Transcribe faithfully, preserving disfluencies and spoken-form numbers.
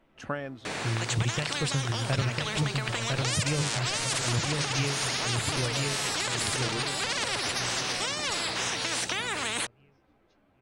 Trans. Which binoculars on all the binoculars make everything look good.